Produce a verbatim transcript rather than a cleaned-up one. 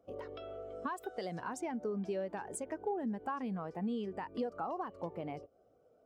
Haastattelemme asiantuntijoita sekä kuulemme tarinoita niiltä, jotka ovat kokeneet